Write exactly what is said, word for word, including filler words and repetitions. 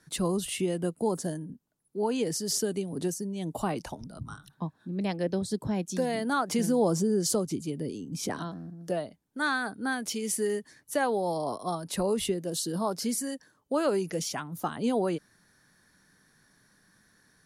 求学的过程我也是设定我就是念会统的嘛。哦，你们两个都是会计。对，那其实我是受姐姐的影响、嗯、对，那那其实在我呃求学的时候，其实我有一个想法，因为我也